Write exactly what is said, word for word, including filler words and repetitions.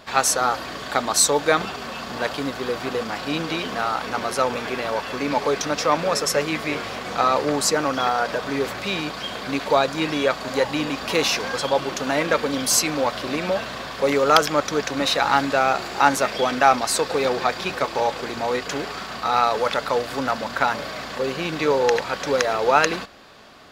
hasa kama sorghum, lakini vile vile mahindi na, na mazao mengine ya wakulima. Kwa hiyo tunachoamua sasa hivi uh, uhusiano na W F P ni kwa ajili ya kujadili kesho, kwa sababu tunaenda kwenye msimu wa kilimo. Kwa hiyo lazima tuwe tumeshaanza anza kuandaa masoko ya uhakika kwa wakulima wetu uh, watakaovuna mwakani. Kwa hiyo hii ndio hatua ya awali.